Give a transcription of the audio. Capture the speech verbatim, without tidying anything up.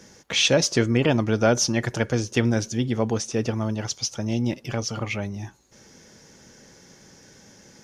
К счастью, в мире наблюдаются некоторые позитивные сдвиги в области ядерного нераспространения и разоружения.